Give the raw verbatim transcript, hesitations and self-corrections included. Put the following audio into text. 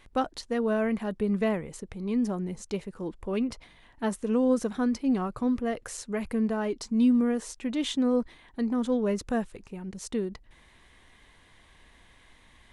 But there were and had been various opinions on this difficult point, as the laws of hunting are complex, recondite, numerous, traditional, and not always perfectly understood.